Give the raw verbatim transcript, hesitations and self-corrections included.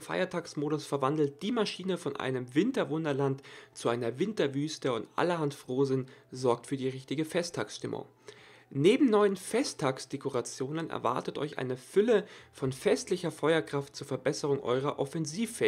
Feiertagsmodus verwandelt die Maschine von einem Winterwunderland zu einer Winterwüste und allerhand Frohsinn sorgt für die richtige Festtagsstimmung. Neben neuen Festtagsdekorationen erwartet euch eine Fülle von festlicher Feuerkraft zur Verbesserung eurer Offensivfähigkeit.